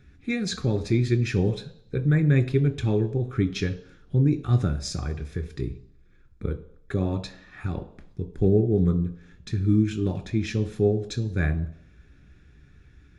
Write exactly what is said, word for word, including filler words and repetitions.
He has qualities, in short, that may make him a tolerable creature on the other side of fifty. But God help the poor woman to whose lot he shall fall till then.